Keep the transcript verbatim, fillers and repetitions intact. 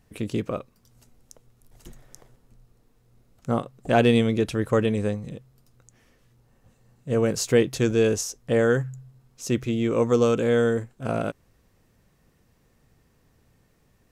can keep up. Oh, I didn't even get to record anything. It, it went straight to this error, C P U overload error. Uh,